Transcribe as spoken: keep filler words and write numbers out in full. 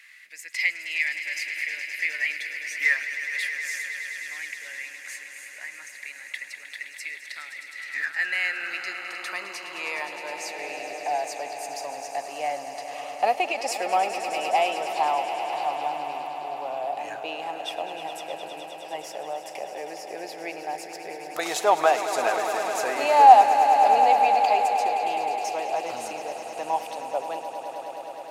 It was the ten-year anniversary of Free All Angels. Yeah, which was mind-blowing. I must have been like twenty-one, twenty-two at the time. Yeah. And then we did the twenty-year anniversary, uh, so I did some songs at the end. And I think it just reminded me, A, of how, how young we all were, and yeah. B, how much fun we had together and to play so well together. It was, it was a really nice experience. But you're still mates and everything, so you Yeah, I mean, they relocated to New York, so I, I didn't see them often, but when...